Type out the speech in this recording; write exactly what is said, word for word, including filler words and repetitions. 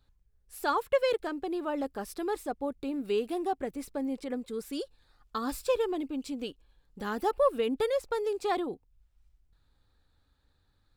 Software company వాళ్ళ customer support team వేగంగా ప్రతిస్పందించడం చూసి ఆశ్చర్యమనిపించింది. దాదాపు వెంటనే స్పందించారు!